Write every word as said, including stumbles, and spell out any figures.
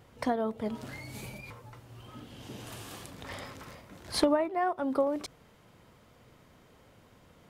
cut open. So right now I'm going to